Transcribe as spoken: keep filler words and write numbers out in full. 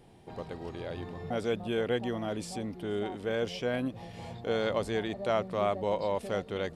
kategóriáiban. Ez egy regionális szintű verseny, azért itt általában a feltörekvő